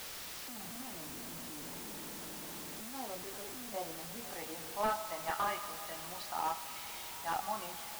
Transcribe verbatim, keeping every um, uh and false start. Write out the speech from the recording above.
Näiden tuli ihmeellinen hybridi lasten ja aikuisten musaa. Ja moni